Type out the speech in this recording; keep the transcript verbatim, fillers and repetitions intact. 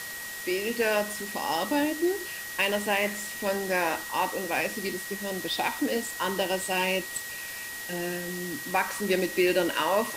Bilder zu verarbeiten. Einerseits von der Art und Weise, wie das Gehirn beschaffen ist. Andererseits ähm, wachsen wir mit Bildern auf